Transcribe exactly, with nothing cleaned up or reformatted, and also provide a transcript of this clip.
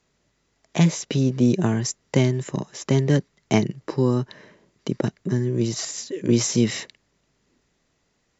S P D R stands for Standard and Poor's Department receive